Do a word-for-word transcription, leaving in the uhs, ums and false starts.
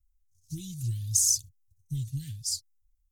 regress, regress.